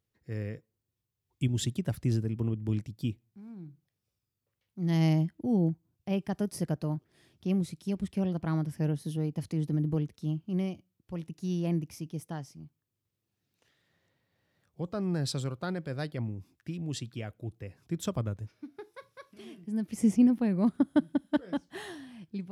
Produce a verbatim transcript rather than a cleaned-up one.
Ε, η μουσική ταυτίζεται λοιπόν με την πολιτική. Mm. Ναι, ου, εκατό τοις εκατό. Και η μουσική, όπως και όλα τα πράγματα θεωρώ στη ζωή, ταυτίζονται με την πολιτική. Είναι πολιτική ένδειξη και στάση. Όταν σας ρωτάνε, παιδάκια μου, τι μουσική ακούτε, τι τους απαντάτε? Θες να πεις εσύ να πω εγώ? Λοιπόν,